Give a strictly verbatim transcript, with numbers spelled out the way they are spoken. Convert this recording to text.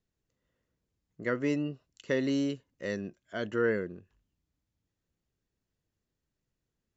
Gavyn Kaye and Ardeth